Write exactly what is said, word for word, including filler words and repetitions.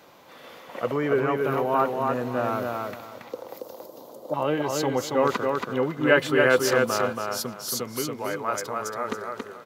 I believe it helped them a lot, and then, uh, oh, it is so much darker. You know, we, we actually had some, uh, some, some, some moonlight last time we were out here.